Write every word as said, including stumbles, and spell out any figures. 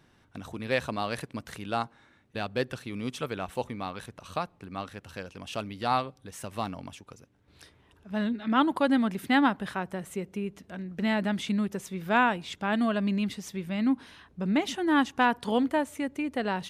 אנחנו נראה איך המערכת מתחילה לאבד את החיוניות שלה ולהפוך ממערכת אחת למערכת אחרת, למשל מיער לסוואנה או משהו כזה. אבל אמרנו קודם, עוד לפני המהפכה התעשייתית, בני האדם שינו את הסביבה, השפענו על המינים שסביבנו. במה שונה ההשפעה הטרום-תעשייתית על